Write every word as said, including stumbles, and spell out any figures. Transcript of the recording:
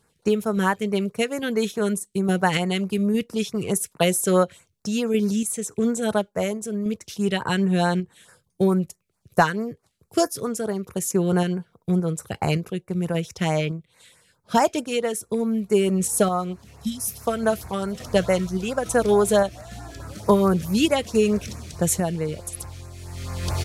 dem Format, in dem Kevin und ich uns immer bei einem gemütlichen Espresso die Releases unserer Bands und Mitglieder anhören und dann kurz unsere Impressionen und unsere Eindrücke mit euch teilen. Heute geht es um den Song Host von der Front der Band Leberzirrhose und wie der klingt, das hören wir jetzt.